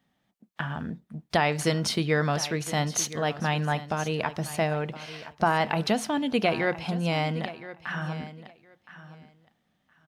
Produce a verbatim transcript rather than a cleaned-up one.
um, dives into your most dives recent your Like most Mind, recent, Like Body like episode. Mind, like body episode. But I just wanted to get your opinion. Um,